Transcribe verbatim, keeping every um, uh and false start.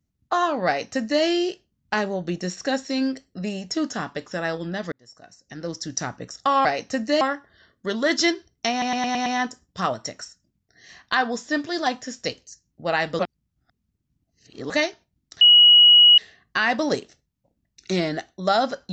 All right, today I will be discussing the two topics that I will never discuss, and those two topics are, right, today are religion and politics. I will simply like to state what I believe. Feel okay? I believe in love,